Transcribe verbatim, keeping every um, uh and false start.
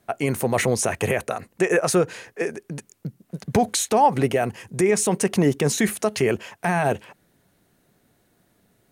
informationssäkerheten. Det, alltså, bokstavligen, det som tekniken syftar till är